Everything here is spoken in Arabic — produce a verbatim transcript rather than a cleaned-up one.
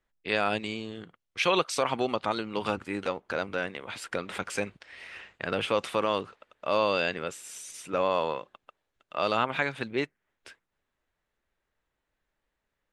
يعني مش هقول لك الصراحه بقوم اتعلم لغه جديده والكلام ده، يعني بحس الكلام ده فاكسان. يعني ده مش وقت فراغ. اه يعني بس لو اه لو هعمل حاجه في البيت.